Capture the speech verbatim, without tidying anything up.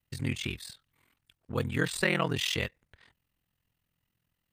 these new chiefs, when you're saying all this shit,